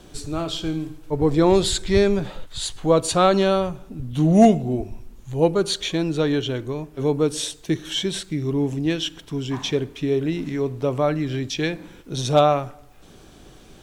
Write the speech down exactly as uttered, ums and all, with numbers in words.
Jest naszym obowiązkiem spłacania długu wobec księdza Jerzego, wobec tych wszystkich również, którzy cierpieli i oddawali życie za